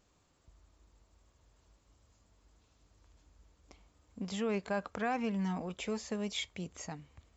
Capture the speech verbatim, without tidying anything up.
джой как правильно учесывать шпица